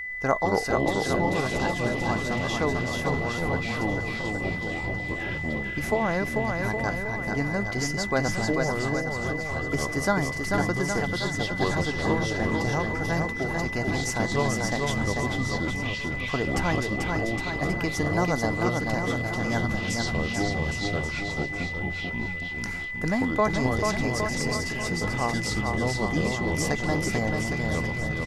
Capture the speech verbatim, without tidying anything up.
There are also, also smaller attachment points on the shoulders. Before I open the pack up, you'll notice this weather flag. It's designed to cover the zip. It has a drawstring to help prevent water getting inside the section. Pull it tight and tight, and it gives another level of protection to the elements. The main body of this case consists of two parts, the usual segmented area.